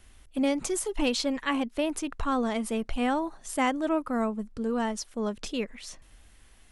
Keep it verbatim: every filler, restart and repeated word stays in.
In anticipation, I had fancied Paula as a pale, sad little girl with blue eyes full of tears.